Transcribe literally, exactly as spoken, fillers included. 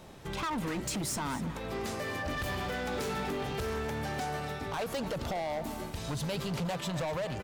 Calvary, Tucson. I think that Paul was making connections already.